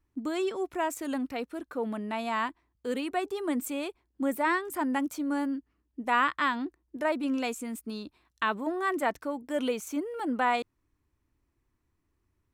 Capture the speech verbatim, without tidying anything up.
बै उफ्रा सोलोंथायफोरखौ मोन्नाया ओरैबायदि मोनसे मोजां सानदांथिमोन! दा आं ड्राइभिं लाइसेन्सनि आबुं आनजादखौ गोरलैसिन मोनबाय।